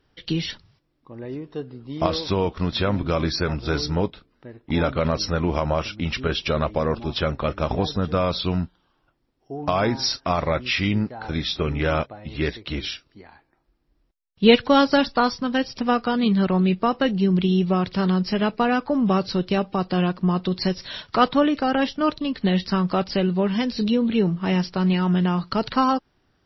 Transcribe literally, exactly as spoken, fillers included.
Աստծո օգնությամբ գալիս եմ ձեզ մոտ, իրականացնելու համար, ինչպես ճանապարհորդության կարգախոսն է դա ասում, այց առաջին քրիստոնյա երկիր։ երկու հազար տասնվեց թվականին Հռոմի Պապը Գյումրիի Վարդանանց հրապարակում բացօթյա պատարակ մատուցեց։ Կաթոլիկ առաջնորդն ինքն էր ցանկացել, որ հենց Գյումրիում Հայաստանի ամենաաղքատ քաղաքում